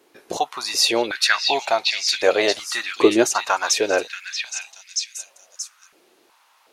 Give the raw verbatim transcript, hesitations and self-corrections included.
Cette proposition ne tient aucun compte des réalités du commerce international.